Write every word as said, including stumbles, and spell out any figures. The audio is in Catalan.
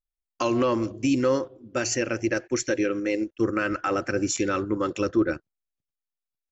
El nom Dino va ser retirat posteriorment tornant a la tradicional nomenclatura.